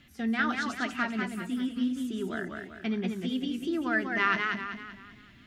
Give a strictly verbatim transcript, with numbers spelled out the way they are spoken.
So now so it's now just it's like having a C V C word. word. And in a C V C word, that